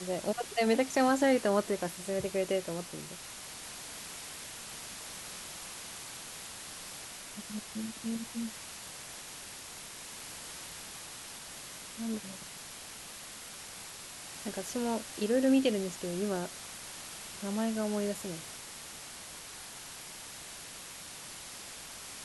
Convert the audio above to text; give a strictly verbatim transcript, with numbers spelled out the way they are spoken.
で、思ってめちゃくちゃ面白いと思ってるから進めてくれてると思ってるんで。うん、なんだろう。なんか私もいろいろ見てるんですけど、今、名前が思い出せない。